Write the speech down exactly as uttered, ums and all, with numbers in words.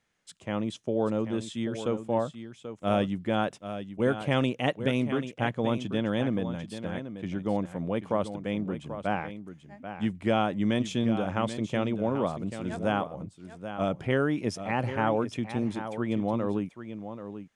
County's four and oh this year so far. Uh, you've got uh, you've Ware got County at Ware Bainbridge, County pack a lunch, a dinner, and a midnight snack because you're going from Waycross to Bainbridge and back. Okay. You've got, you mentioned uh, Houston County, Warner Robins. There's that one. Uh, Perry is at Howard, two teams at three and one early.